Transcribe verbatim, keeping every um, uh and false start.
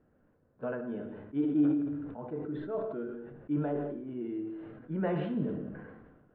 dans l'avenir. Et, et en quelque sorte, ima- et, imagine